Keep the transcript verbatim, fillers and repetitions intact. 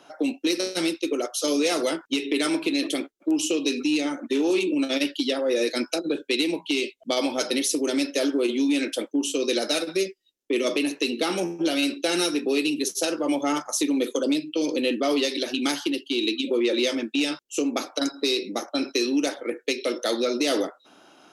completamente colapsado de agua y esperamos que en el transcurso del día de hoy, una vez que ya vaya decantando, esperemos que vamos a tener seguramente algo de lluvia en el transcurso de la tarde, pero apenas tengamos la ventana de poder ingresar, vamos a hacer un mejoramiento en el vado, ya que las imágenes que el equipo de vialidad me envía son bastante, bastante duras respecto al caudal de agua.